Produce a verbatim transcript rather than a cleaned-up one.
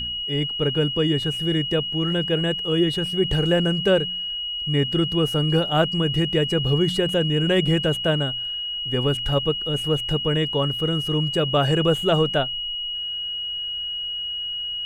एक प्रकल्प यशस्वीरित्या पूर्ण करण्यात अयशस्वी ठरल्यानंतर नेतृत्व संघ आतमध्ये त्याच्या भविष्याचा निर्णय घेत असताना व्यवस्थापक अस्वस्थपणे कॉन्फरन्स रूमच्या बाहेर बसला होता.